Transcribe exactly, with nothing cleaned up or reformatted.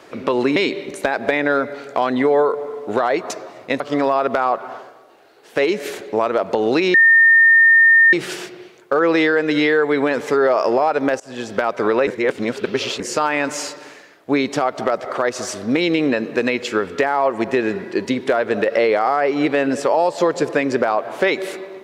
Believe me. It's that banner on your right. And talking a lot about faith, a lot about belief. Earlier in the year, we went through a lot of messages about the relationship of the bishop in science. We talked about the crisis of meaning and the nature of doubt. We did a, a deep dive into A I even. So all sorts of things about faith.